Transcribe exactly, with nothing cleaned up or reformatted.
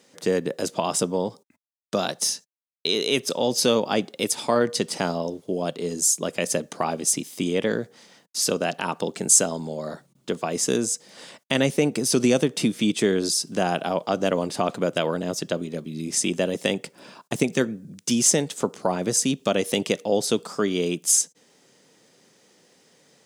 as possible, but it, it's also I it's hard to tell what is, like I said, privacy theater, so that Apple can sell more devices. And I think so. The other two features that I, that I want to talk about that were announced at W W D C that I think I think they're decent for privacy, but I think it also creates